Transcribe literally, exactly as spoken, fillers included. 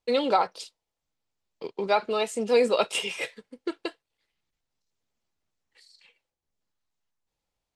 Tenho um gato. O gato não é assim tão exótico.